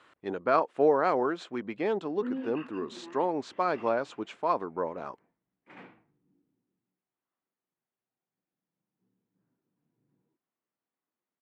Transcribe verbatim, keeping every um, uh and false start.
In about four hours, we began to look at them through a strong spyglass which Father brought out.